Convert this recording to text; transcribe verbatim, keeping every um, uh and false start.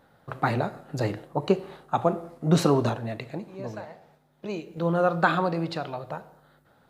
पाहिला जाईल. ओके, आपण दुसरं उदाहरण या ठिकाणी बघूया. प्री दोन हजार दहा मध्ये विचारला होता.